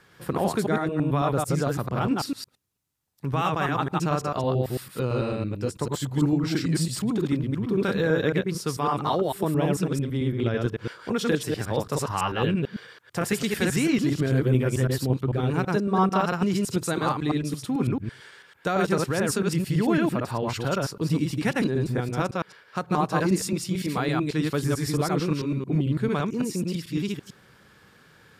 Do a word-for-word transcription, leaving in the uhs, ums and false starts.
davon ausgegangen war, dass dieser verbrannt war bei Attentat auf äh, das Toxikologische Institut, in dem die Blutergebnisse waren, auch von Ransom in die Wege geleitet. Und es stellt sich heraus, dass Harlan tatsächlich versehentlich mehr oder weniger Selbstmord begangen hat, denn Mantat hat nichts mit seinem Ableben zu tun. Dadurch, dass Ransom die Fiolen vertauscht hat und die Etiketten entfernt hat, hat Mantat instinktiv ihm eigentlich, weil sie sich so lange schon um ihn kümmert, instinktiv die richtige